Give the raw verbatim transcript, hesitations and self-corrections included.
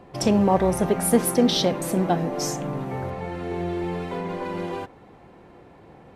Models of existing ships and boats.